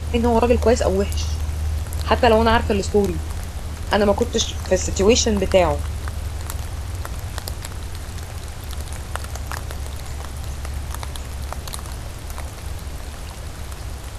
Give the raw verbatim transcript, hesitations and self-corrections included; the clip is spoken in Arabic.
ان هو راجل كويس او وحش، حتى لو انا عارفه الستوري انا ما كنتش في السيتويشن بتاعه.